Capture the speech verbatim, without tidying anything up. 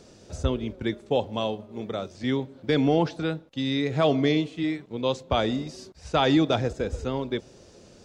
A de emprego formal no Brasil demonstra que realmente o nosso país saiu da recessão.